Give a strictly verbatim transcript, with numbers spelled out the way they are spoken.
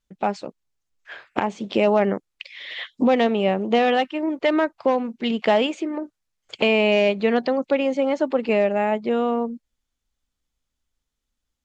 paso. Así que bueno, bueno amiga, de verdad que es un tema complicadísimo. Eh, yo no tengo experiencia en eso porque de verdad yo